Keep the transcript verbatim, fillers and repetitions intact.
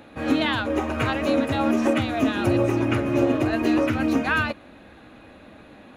Yeah, I don't even know what to say right now. It's super cool, and there's a bunch of guys.